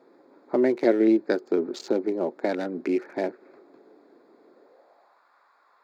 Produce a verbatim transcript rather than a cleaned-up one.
How many calories does a serving of Kai Lan Beef have?